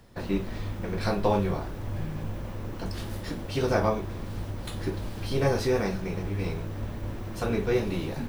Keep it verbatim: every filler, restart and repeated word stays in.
ที่ยังเป็นขั้นต้นอยู่อ่ะแต่คือพี่เข้าใจว่าคือพี่น่าจะเชื่อในสักนิดนะพี่เพลงสักนิดก็ยังดีอ่ะ